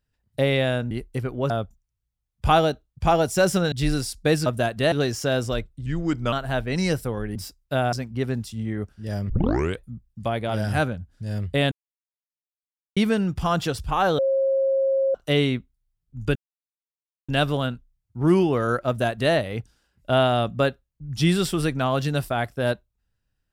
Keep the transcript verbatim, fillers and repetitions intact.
And if it was uh, Pilate, Pilate says something that Jesus basically of that day says, like, you would not have any authority uh, isn't given to you yeah. by God yeah. in heaven. Yeah. And even Pontius Pilate, a benevolent ruler of that day, uh, but Jesus was acknowledging the fact that